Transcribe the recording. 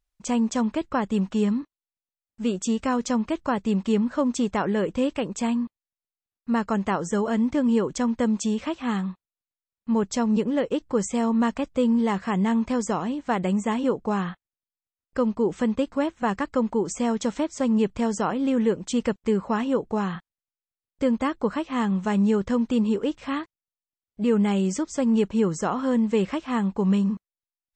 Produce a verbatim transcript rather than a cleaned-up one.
tranh trong kết quả tìm kiếm. Vị trí cao trong kết quả tìm kiếm không chỉ tạo lợi thế cạnh tranh, mà còn tạo dấu ấn thương hiệu trong tâm trí khách hàng. Một trong những lợi ích của ét e o marketing là khả năng theo dõi và đánh giá hiệu quả. Công cụ phân tích web và các công cụ ét e o cho phép doanh nghiệp theo dõi lưu lượng truy cập, từ khóa hiệu quả, tương tác của khách hàng và nhiều thông tin hữu ích khác. Điều này giúp doanh nghiệp hiểu rõ hơn về khách hàng của mình.